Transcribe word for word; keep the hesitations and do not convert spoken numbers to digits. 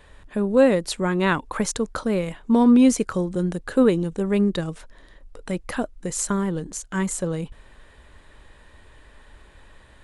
Her words rang out crystal clear, more musical than the cooing of the ringdove, but they cut the silence icily.